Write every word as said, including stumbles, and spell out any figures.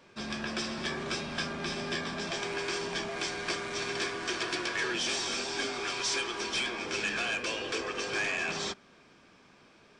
Arizona, noon on the seventh of June, when they eyeballed over the pass.